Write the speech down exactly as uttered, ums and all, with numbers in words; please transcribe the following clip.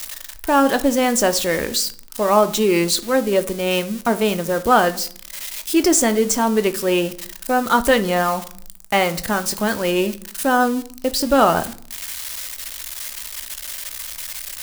Proud of his ancestors, for all Jews worthy of the name are vain of their blood, he descended talmudically from Othniel, and consequently from Ipsaboa.